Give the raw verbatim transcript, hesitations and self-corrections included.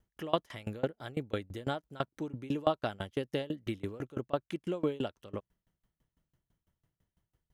Cloth हँगर आनी बैद्यनाथ नागपूर बिलवा कानाचें तेल डिलिव्हर करपाक कितलो वेळ लागतलो ?